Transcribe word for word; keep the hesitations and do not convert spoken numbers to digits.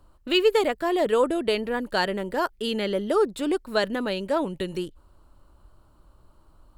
వివిధ రకాల రోడోడెండ్రాన్ కారణంగా ఈ నెలల్లో జులుక్ వర్ణమయంగా ఉంటుంది.